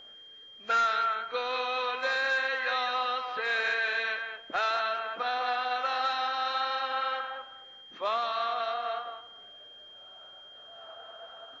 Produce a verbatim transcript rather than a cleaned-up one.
من گل یاسر پرپرم